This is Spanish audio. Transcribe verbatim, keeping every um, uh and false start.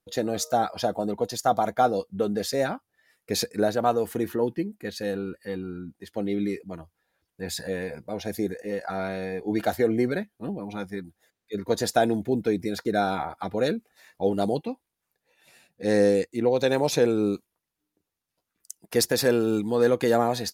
coche no está, o sea, cuando el coche está aparcado donde sea, que se, le has llamado free floating, que es el, el disponible, bueno, es, eh, vamos a decir, eh, eh, ubicación libre, ¿no? Vamos a decir que el coche está en un punto y tienes que ir a, a por él, o una moto. Eh, y luego tenemos el, que este es el modelo que llamabas